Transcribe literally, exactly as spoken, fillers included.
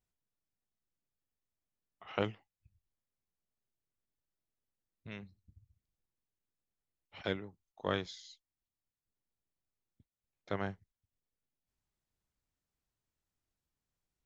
حلو. مم. حلو كويس. تمام.